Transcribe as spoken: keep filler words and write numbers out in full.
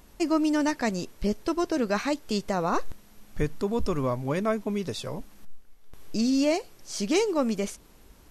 ゴミの中にペットボトルが入っていたわ。ペットボトルは燃えないゴミでしょ？いいえ、資源ゴミです。